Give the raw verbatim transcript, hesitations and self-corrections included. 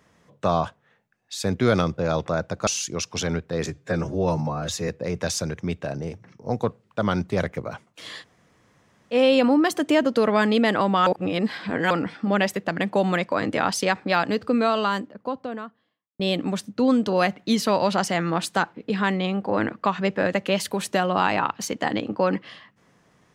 ottaa sen työnantajalta, että josko se nyt ei sitten huomaisi, että ei tässä nyt mitään, niin onko tämä nyt järkevää? Ei, ja mun mielestä tietoturva on nimenomaan on monesti tämmöinen kommunikointiasia. Ja nyt kun me ollaan kotona, niin musta tuntuu, että iso osa semmoista ihan niin kuin kahvipöytäkeskustelua ja sitä niin kuin